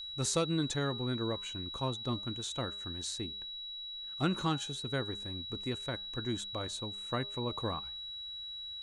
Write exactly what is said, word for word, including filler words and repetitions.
The sudden and terrible interruption caused Duncan to start from his seat, unconscious of everything but the effect produced by so frightful a cry.